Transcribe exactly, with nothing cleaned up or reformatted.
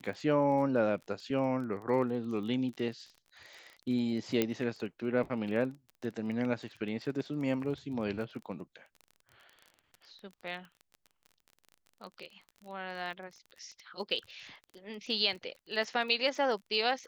comunicación, la adaptación, los roles, los límites. Y si ahí dice la estructura familiar, determina las experiencias de sus miembros y modela su conducta. Súper. Ok, guardar respuesta. Ok, siguiente. Las familias adoptivas